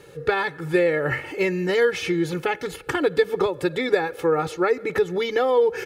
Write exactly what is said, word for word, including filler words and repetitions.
back there in their shoes. In fact, it's kind of difficult to do that for us, right? Because we know